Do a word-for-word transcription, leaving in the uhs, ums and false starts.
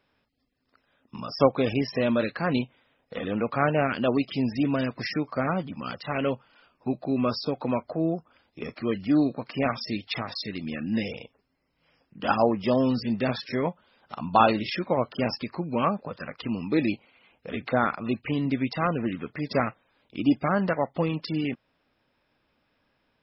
Masoko ya hisa ya Marekani yaliondokana na wiki nzima ya kushuka Jumatano, huku masoko makuu yakiwa juu kwa kiasi cha asilimia nne. Dow Jones Industrial ambayo ilishuka kwa kiasi kikubwa kwa tarakimu mbili katika vipindi vitano vilivyopita ilipanda kwa pointi